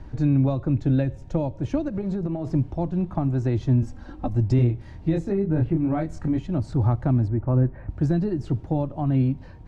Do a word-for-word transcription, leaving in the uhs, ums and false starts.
And welcome to Let's Talk, the show that brings you the most important conversations of the day. Yesterday, the Human Rights Commission, or SUHACAM as we call it, presented its report on a